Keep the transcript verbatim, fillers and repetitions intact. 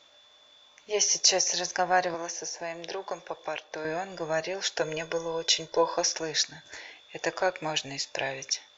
Я сейчас разговаривала со своим другом по порту, и он говорил, что мне было очень плохо слышно. Это как можно исправить?